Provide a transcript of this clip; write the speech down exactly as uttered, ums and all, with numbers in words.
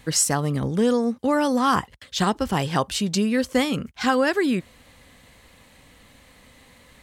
for selling a little or a lot, Shopify helps you do your thing, however you